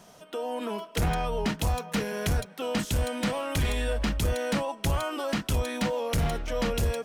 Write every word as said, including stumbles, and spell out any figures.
Unos tragos pa' que esto se me olvide, pero cuando estoy borracho le